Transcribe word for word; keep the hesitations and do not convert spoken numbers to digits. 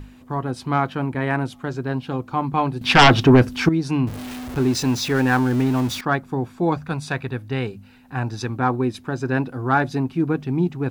Protest march on Guyana's presidential compound charged with treason. Police in Suriname remain on strike for a fourth consecutive day, and Zimbabwe's president arrives in Cuba to meet with